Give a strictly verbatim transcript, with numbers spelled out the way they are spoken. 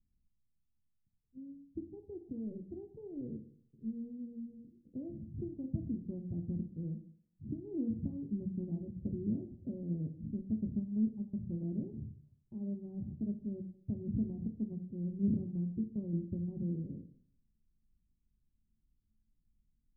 Mm, Fíjate que creo que mm, es cincuenta cincuenta porque sí me gustan los lugares fríos, eh, siento que son muy acogedores. Además, creo que también se me hace como que muy romántico el tema de